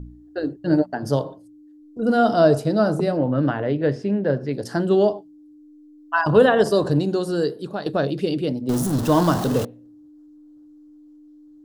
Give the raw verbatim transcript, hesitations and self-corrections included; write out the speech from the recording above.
更更能够感受。就是呢，呃，前段时间我们买了一个新的这个餐桌，买回来的时候肯定都是一块一块、一片一片的，你自己装嘛，对不对？